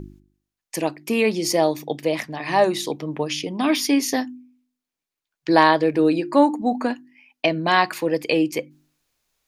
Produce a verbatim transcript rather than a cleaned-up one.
Trakteer jezelf op weg naar huis op een bosje narcissen. Blader door je kookboeken en maak voor het eten